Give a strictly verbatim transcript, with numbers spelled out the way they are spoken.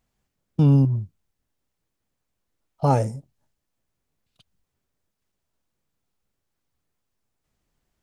うん。はい。